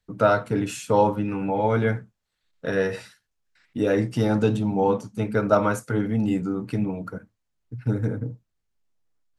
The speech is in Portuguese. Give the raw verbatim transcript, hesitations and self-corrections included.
tá aquele chove e não molha. É, e aí quem anda de moto tem que andar mais prevenido do que nunca.